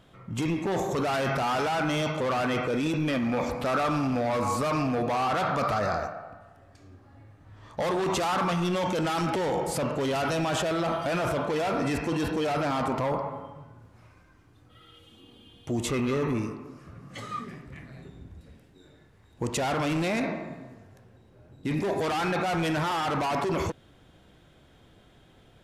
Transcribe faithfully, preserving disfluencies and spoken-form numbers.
जिनको खुदाए ताला ने कुरान करीम में मुहतरम, मुअज़्ज़म, मुबारक बताया है। और वो चार महीनों के नाम तो सबको याद है, माशाअल्लाह, है ना? सबको याद है? जिसको जिसको याद है हाथ उठाओ। पूछेंगे अभी वो चार महीने जिनको कुरान ने कहा मिनहा अरबातुन